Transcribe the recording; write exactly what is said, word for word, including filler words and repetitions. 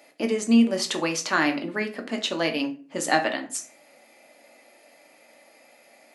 It is needless to waste time in recapitulating his evidence.